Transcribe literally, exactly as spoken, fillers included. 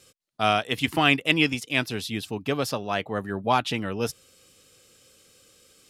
Uh, if you find any of these answers useful, give us a like wherever you're watching or listening.